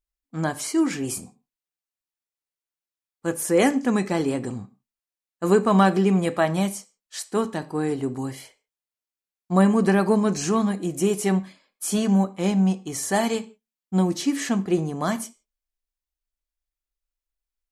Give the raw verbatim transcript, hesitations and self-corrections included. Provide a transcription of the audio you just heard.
на всю жизнь. Пациентам и коллегам, вы помогли мне понять, что такое любовь. Моему дорогому Джону и детям Тиму, Эмми и Саре, научившим принимать